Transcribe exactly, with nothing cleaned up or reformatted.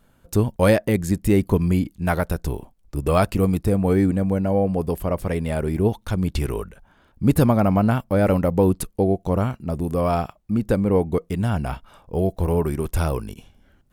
oya exit ya ikumi na gatatu thutha wa kilomita ĩmwe wĩune mwena wa ũmotho barabara-inĩ ya Ruiru Kamiti Road. Mita magana mana oya roundabout ũgũkora na thutha wa mita mĩrongo ĩnana ũgũkorwo Ruiru town.